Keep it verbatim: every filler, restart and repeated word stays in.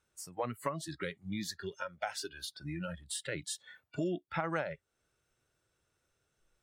one of France's great musical ambassadors to the United States, Paul Paré.